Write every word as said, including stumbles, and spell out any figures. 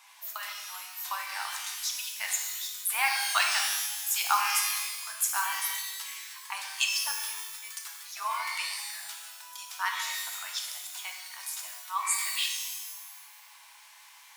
voll neuen Folge, auf die ich mich persönlich sehr gefreut habe, sie aufzunehmen. Und zwar ist die ein Interview mit Björn Berge, den manche von euch vielleicht kennen als der Maustisch.